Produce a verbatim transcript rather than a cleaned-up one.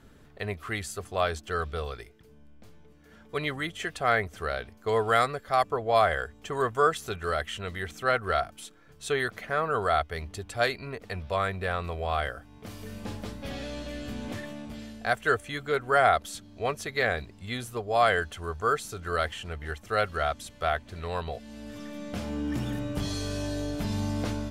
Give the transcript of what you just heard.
and increase the fly's durability. When you reach your tying thread, go around the copper wire to reverse the direction of your thread wraps, so you're counter wrapping to tighten and bind down the wire. After a few good wraps, once again, use the wire to reverse the direction of your thread wraps back to normal.